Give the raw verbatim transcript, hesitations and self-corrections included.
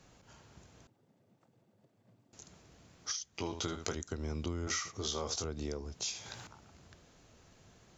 Что ты порекомендуешь завтра делать?